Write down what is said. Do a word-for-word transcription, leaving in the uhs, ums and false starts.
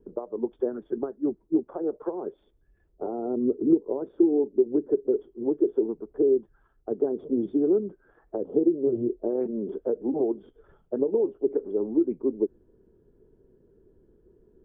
The buffer looks down and said, mate, you'll, you'll pay a price. Um, look, I saw the wicket that, wickets that were prepared against New Zealand at Headingley and at Lords, and the Lords wicket was a really good wicket.